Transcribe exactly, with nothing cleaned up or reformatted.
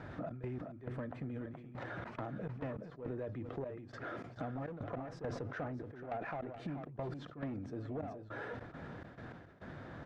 uh, made from different community um, events, whether that be plays. Um, we're in the process of trying to figure out how to keep both screens as well.